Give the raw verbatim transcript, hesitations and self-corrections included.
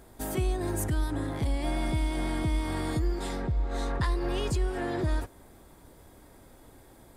Feeling's gonna end. I need you to love.